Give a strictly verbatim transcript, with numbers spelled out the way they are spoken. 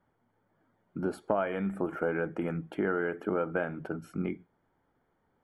The spy infiltrated the interior through a vent and sneaked